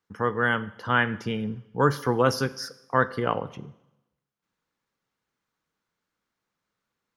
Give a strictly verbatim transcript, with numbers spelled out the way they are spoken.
program Time Team works for Wessex Archaeology.